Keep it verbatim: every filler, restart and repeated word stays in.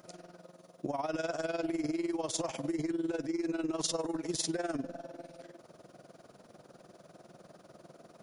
وعلى آله وصحبه الذين نصروا الإسلام.